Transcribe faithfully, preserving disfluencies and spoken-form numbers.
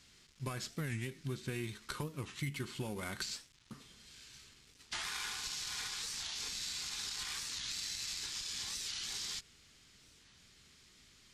by spraying it with a coat of Future Flowax.